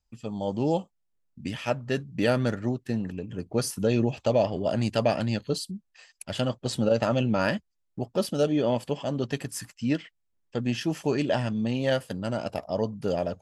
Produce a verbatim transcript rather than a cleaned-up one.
في الموضوع بيحدد، بيعمل روتنج للريكوست ده يروح تبع هو انهي تبع انهي قسم، عشان القسم ده يتعامل معاه. والقسم ده بيبقى مفتوح عنده تيكتس كتير، فبيشوفوا ايه الأهمية في ان انا أتع- ارد على